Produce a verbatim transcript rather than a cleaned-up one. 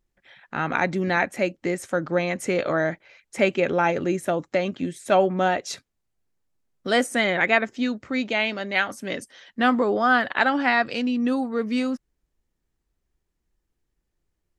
Um, I do not take this for granted or take it lightly. So thank you so much. Listen, I got a few pre-game announcements. Number one, I don't have any new reviews